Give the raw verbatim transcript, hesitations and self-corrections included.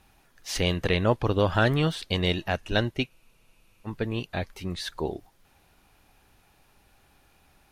Se entrenó por dos años en el Atlantic Company Acting School.